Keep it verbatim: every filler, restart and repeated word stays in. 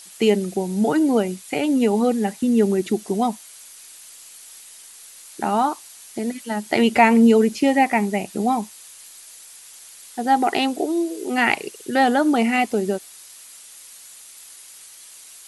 tiền của mỗi người sẽ nhiều hơn là khi nhiều người chụp, đúng không? Đó, thế nên là tại vì càng nhiều thì chia ra càng rẻ, đúng không? Thật ra bọn em cũng ngại, đây là lớp mười hai tuổi rồi